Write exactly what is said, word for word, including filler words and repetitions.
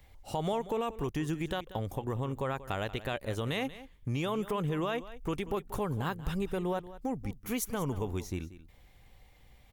সমৰ কলা প্ৰতিযোগিতাত অংশগ্ৰহণ কৰা কাৰাটেকাৰ এজনে নিয়ন্ত্ৰণ হেৰুৱাই প্ৰতিপক্ষৰ নাক ভাঙি পেলোৱাত মোৰ বিতৃষ্ণা অনুভৱ হৈছিল।